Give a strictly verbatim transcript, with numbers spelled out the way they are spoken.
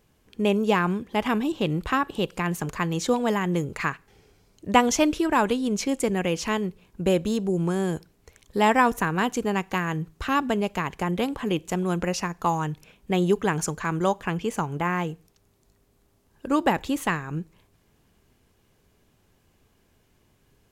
เน้นย้ำและทำให้เห็นภาพเหตุการณ์สำคัญในช่วงเวลาหนึ่งค่ะดังเช่นที่เราได้ยินชื่อเจเนอเรชัน Baby Boomer และเราสามารถจินตนาการภาพบรรยากาศการเร่งผลิตจำนวนประชากรในยุคหลังสงครามโลกครั้งที่สองได้รูปแบบที่สาม